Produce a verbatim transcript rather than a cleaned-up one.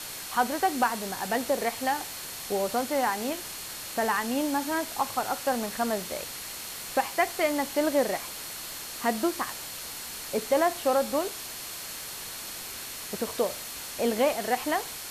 حضرتك بعد ما قبلت الرحله ووصلت للعميل، فالعميل مثلا اتاخر اكتر من خمس دقايق، فاحتجت انك تلغي الرحله، هتدوس على الثلاث شرط دول وتختار الغاء الرحله